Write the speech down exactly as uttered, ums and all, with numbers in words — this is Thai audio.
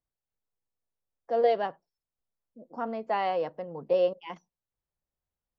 ก็เลยแบบความในใจอะอยากเป็นหมูเด้งไง